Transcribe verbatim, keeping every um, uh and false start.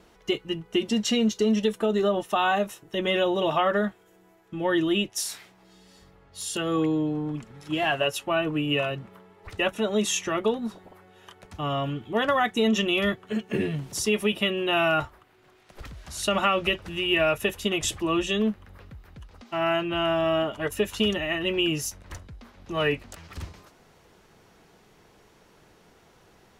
they, they, they did change danger difficulty level five. They made it a little harder, more elites. So yeah, that's why we uh, definitely struggled. Um, we're gonna rock the engineer, see if we can uh, somehow get the uh, fifteen explosion on uh, or fifteen enemies, like